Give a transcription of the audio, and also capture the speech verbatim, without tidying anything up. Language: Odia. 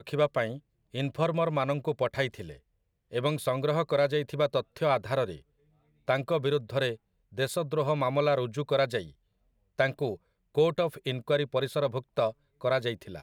ରଖିବା ପାଇଁ ଇନଫର୍ମରମାନଙ୍କୁ ପଠାଇଥିଲେ ଏବଂ ସଂଗ୍ରହ କରାଯାଇଥିବା ତଥ୍ୟ ଆଧାରରେ ତାଙ୍କ ବିରୁଦ୍ଧରେ ଦେଶଦ୍ରୋହ ମାମଲା ରୁଜୁ କରାଯାଇ ତାଙ୍କୁ କୋର୍ଟ ଅଫ୍ ଇନକ୍ୱାରୀ ପରିସରଭୁକ୍ତ କରାଯାଇଥିଲା ।